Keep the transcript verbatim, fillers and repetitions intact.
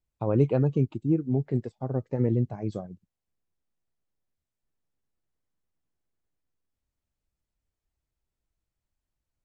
حواليك اماكن كتير ممكن تتحرك تعمل اللي انت عايزه عادي.